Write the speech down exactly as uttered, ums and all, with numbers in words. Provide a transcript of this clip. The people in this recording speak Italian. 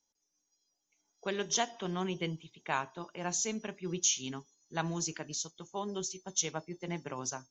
Quell'oggetto non identificato era sempre più vicino, la musica di sottofondo si faceva più tenebrosa.